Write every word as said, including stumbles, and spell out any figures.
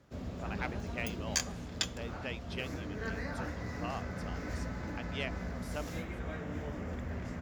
kind of having the game off. They, they genuinely took them apart at times, and yet some